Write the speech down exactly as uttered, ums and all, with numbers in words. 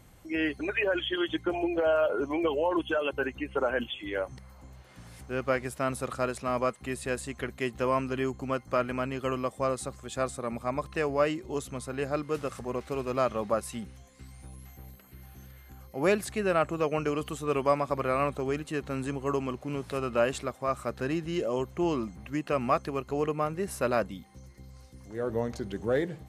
ندي هالشي چې کوم مونږه مونږ غواړو چې هغه طریقې سره حل شي. د پاکستان سرخال اسلام آباد کې سیاسي کړکېچ دوام لري. حکومت پارلماني غړو لخوا سخت فشار سره مخامخ دی. وایي اوس مسلې حل به د خبرو اترو د لار راوباسي. ویلز کې د ناټو د غونډې وروسته صدر اوباما خبريالانو ته ویلي چې د تنظیم غړو ملکونو ته د داعش لخوا خطري دي او ټول دوی ته ماتې ورکولو باندې سلا دي. We are going to degrade